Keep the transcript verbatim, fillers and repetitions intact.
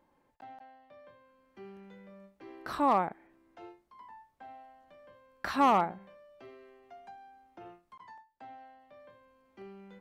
car, car.